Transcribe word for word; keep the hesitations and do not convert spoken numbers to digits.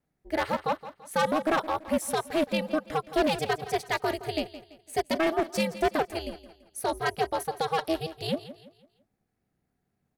ଗ୍ରାହକ ସମଗ୍ର ଅଫିସ୍ ସଫେଇ ଟିମ୍‌କୁ ଠକି ନେଇଯିବାକୁ ଚେଷ୍ଟା କରିଥିଲେ, ସେତେବେଳେ ମୁଁ ଚିନ୍ତିତ ଥିଲି। ସୌଭାଗ୍ୟବଶତଃ ଏହି ଟିମ୍